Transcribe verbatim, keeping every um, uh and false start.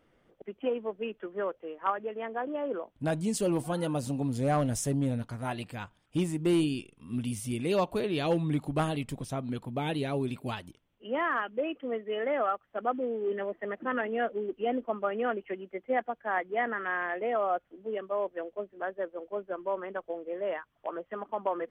kupitia hivyo vitu vyote. Hawajaliangalia hilo. Na jinsi walivyofanya mazungumzo yao na semina na kadhalika, hizi bei mlizielewa kweli au mlikubali tu kwa sababu mmekubali au ilikuwaje? Ya, bei tumezielewa kwa sababu inavyosemekana wenyewe, yani kwamba wenyewe walichojitetea paka jana na leo asubuhi, ambao viongozi, baadhi ya viongozi ambao wameenda kuongelea, wamesema kwamba